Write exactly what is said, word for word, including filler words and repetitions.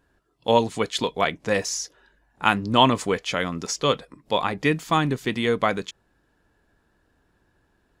all of which look like this, and none of which I understood. But I did find a video by the